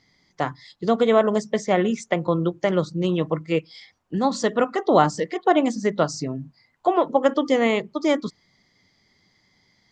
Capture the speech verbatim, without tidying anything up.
Yo tengo que llevarlo a un especialista en conducta en los niños porque no sé, pero ¿qué tú haces? ¿Qué tú harías en esa situación? ¿Cómo? Porque tú tienes, tú tienes tus